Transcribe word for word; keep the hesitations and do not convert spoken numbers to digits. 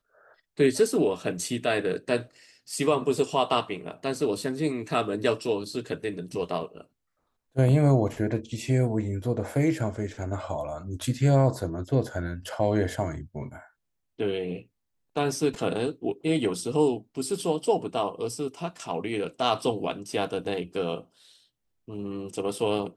对，这是我很期待的，但希望不是画大饼了，但是我相信他们要做是肯定能做到的。对，因为我觉得 G T A 五已经做得非常非常的好了，你 G T A 要怎么做才能超越上一步呢？对，但是可能我因为有时候不是说做不到，而是他考虑了大众玩家的那个，嗯，怎么说？